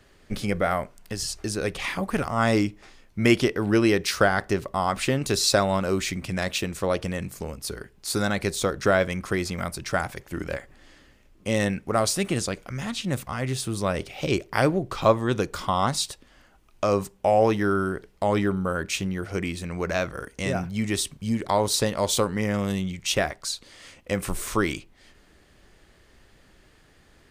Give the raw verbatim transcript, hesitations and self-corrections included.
thinking about is is like, how could I make it a really attractive option to sell on Ocean Connection for like an influencer, so then I could start driving crazy amounts of traffic through there. And what I was thinking is like, imagine if I just was like, hey, I will cover the cost of all your all your merch and your hoodies and whatever, and yeah. you just you I'll send I'll start mailing you checks, and for free.